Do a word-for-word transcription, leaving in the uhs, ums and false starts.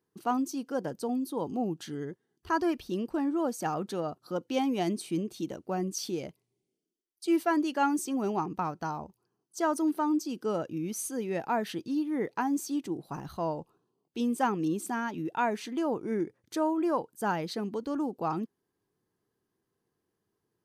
方济各的宗座牧职，他对贫困弱小者和边缘群体的关切。据梵蒂冈新闻网报道，教宗方济各于四月二十一日安息主怀后，殡葬弥撒于二十六日周六在圣波多禄广